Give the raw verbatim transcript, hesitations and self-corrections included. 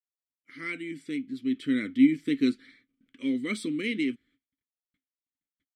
how do you think this may turn out? Do you think, because on WrestleMania,